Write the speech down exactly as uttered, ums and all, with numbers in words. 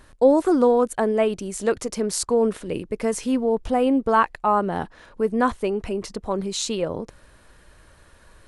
All the lords and ladies looked at him scornfully because he wore plain black armor with nothing painted upon his shield.